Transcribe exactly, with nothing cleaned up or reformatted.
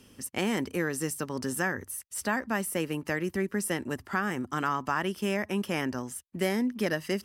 and irresistible desserts. Start by saving thirty-three percent with Prime on all body care and candles. Then get a fifty